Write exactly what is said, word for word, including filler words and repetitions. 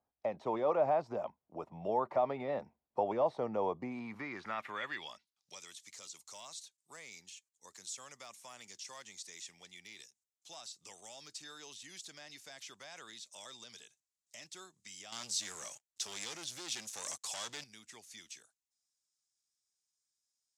And Toyota has them, with more coming in. But we also know a B E V is not for everyone, whether it's because of cost, range, or concern about finding a charging station when you need it. Plus, the raw materials used to manufacture batteries are limited. Enter Beyond Zero, Toyota's vision for a carbon-neutral future.